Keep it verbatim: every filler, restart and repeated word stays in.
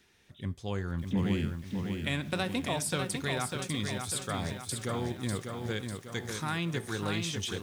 employer, employee, employee. And but I think also it's a great opportunity to describe to go, you know, the the kind of relationship